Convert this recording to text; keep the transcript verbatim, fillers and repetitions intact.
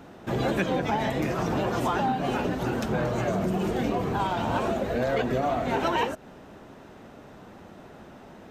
There we are.